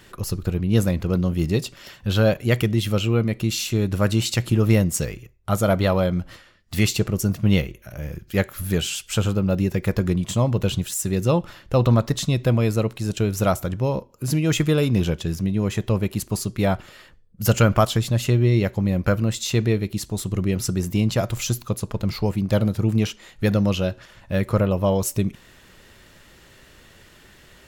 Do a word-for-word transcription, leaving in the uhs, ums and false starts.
osoby, które mnie nie znają, to będą wiedzieć, że ja kiedyś ważyłem jakieś dwadzieścia kilo więcej, a zarabiałem dwieście procent mniej. Jak wiesz, przeszedłem na dietę ketogeniczną, bo też nie wszyscy wiedzą, to automatycznie te moje zarobki zaczęły wzrastać, bo zmieniło się wiele innych rzeczy. Zmieniło się to, w jaki sposób ja zacząłem patrzeć na siebie, jaką miałem pewność siebie, w jaki sposób robiłem sobie zdjęcia, a to wszystko, co potem szło w internet, również wiadomo, że korelowało z tym.